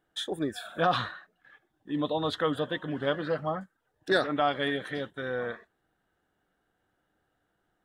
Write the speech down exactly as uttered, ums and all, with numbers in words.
Of niet? Ja, iemand anders koos dat ik hem moet hebben, zeg maar. Ja. En daar reageert uh,